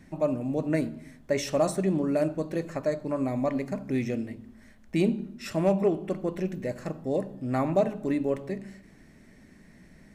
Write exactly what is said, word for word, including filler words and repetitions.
বা নম্বর নেই, তাই সরাসরি মূল্যায়নপত্রের খাতায় কোনো নাম্বার লেখার প্রয়োজন নেই। তিন, সমগ্র উত্তরপত্রটি দেখার পর নাম্বারের পরিবর্তে